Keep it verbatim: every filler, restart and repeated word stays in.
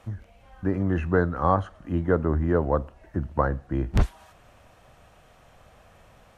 the Englishman asked, eager to hear what it might be.